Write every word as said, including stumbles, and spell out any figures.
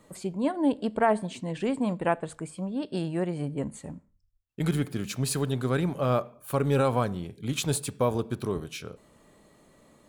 повседневной и праздничной жизни императорской семьи и ее резиденции. Игорь Викторович, мы сегодня говорим о формировании личности Павла Петровича.